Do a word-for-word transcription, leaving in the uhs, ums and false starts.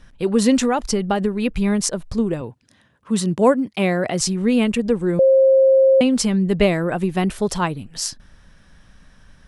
It was interrupted by the reappearance of Pluto, whose important air as he re-entered the room claimed him the bearer of eventful tidings.